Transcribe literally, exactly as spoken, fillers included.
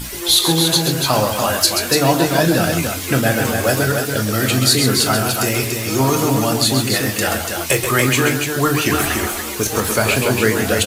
Schools and power plants, they all depend on you. No matter the weather, emergency, or time of day, you're the ones who get it done. At Grainger, we're here with professional grade industrial